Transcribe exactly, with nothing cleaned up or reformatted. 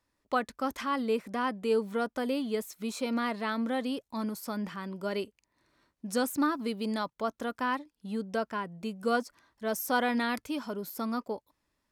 पटकथा लेख्दा देवव्रतले यस विषयमा राम्ररी अनुसन्धान गरे, जसमा विभिन्न पत्रकार, युद्धका दिग्गज र शरणार्थीहरूसँगको